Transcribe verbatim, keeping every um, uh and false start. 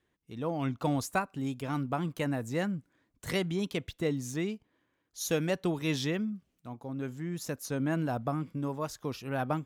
Et là, on le constate, les grandes banques canadiennes, très bien capitalisées, se mettent au régime. Donc, on a vu cette semaine la banque Nova Scotia, la banque